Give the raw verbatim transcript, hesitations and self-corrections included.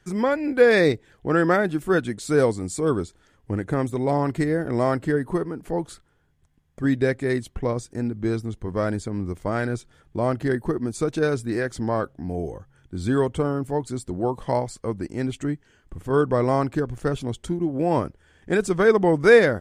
It's Monday. I want to remind you, Frederick Sales and Service. When it comes to lawn care and lawn care equipment, folks, three decades plus in the business, providing some of the finest lawn care equipment, such as the Exmark mower. The Zero Turn, folks, is the workhorse of the industry, preferred by lawn care professionals two to one. And it's available there